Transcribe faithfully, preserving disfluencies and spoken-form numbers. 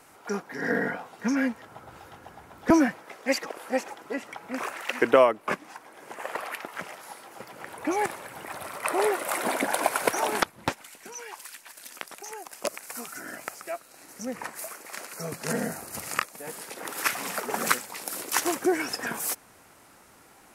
Good girl. Come on. Come on. Let's go. Let's go. Let's go. Let's go. Good dog. Come on. Come on. Come on. Come on. Come on. Good girl. Stop. Come here. Good girl. That's good girl. Good girl. Let's go.